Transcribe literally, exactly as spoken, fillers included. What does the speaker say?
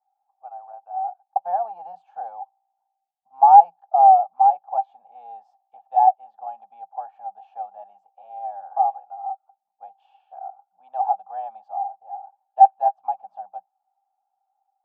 when I read that. Apparently it is true. My uh my question is if that is going to be a portion of the show that is aired. Probably not. Which uh, we know how the Grammys are. Yeah. That that's my concern. But